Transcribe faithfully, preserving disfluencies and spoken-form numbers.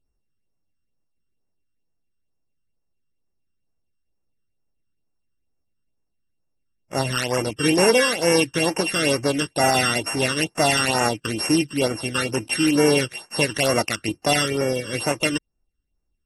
Ajá, bueno, primero eh, tengo que saber dónde está, si han estado al principio, al final de Chile, cerca de la capital, eh, exactamente.